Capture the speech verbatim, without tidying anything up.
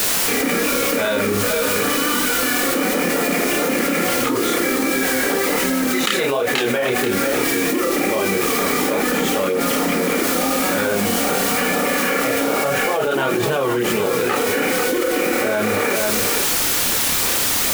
Um, this is in like an American kind of style. Um, as far as I know, there's no original. Um, um,